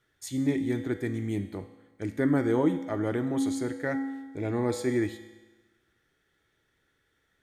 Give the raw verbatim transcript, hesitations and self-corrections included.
cine y entretenimiento. El tema de hoy hablaremos acerca de la nueva serie de